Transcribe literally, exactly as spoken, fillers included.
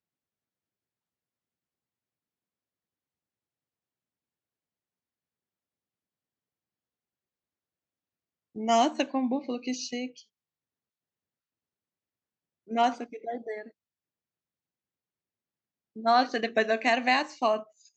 Nossa, com búfalo, que chique. Nossa, que doideira. Nossa, depois eu quero ver as fotos.